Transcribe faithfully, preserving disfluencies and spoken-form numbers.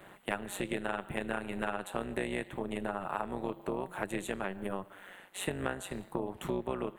양식이나 배낭이나 전대의 돈이나 아무것도 가지지 말며 신만 신고 두 벌로